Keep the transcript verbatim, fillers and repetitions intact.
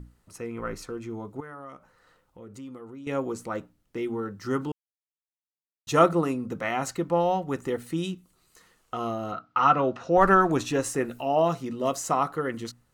saying it right, Sergio Aguero or Di Maria was like they were dribbling, juggling the basketball with their feet. Uh, Otto Porter was just in awe. He loved soccer and just